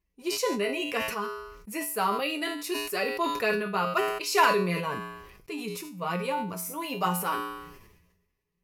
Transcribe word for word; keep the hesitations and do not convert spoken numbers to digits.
یہ چھ ننی کتھا ز سامعینن چھ ژرِپوٚپ کرنہٕ باپت اشارٕ میلان تہٕ یہ چھ واریاہ مصنوعی باسان۔